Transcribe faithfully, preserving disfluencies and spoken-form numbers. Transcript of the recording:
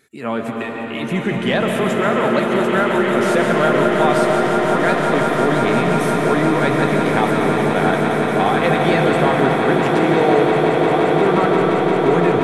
you know, if if you could get a first rounder, a late first rounder, or even a second rounder plus, we're going to play forty games for you. I, I think you have to do that. Uh, and again, there's not with Rich Teal.